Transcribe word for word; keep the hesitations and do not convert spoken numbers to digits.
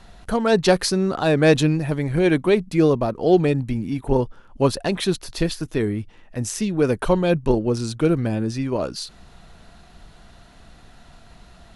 Comrade Jackson, I imagine, having heard a great deal about all men being equal, was anxious to test the theory and see whether Comrade Bill was as good a man as he was.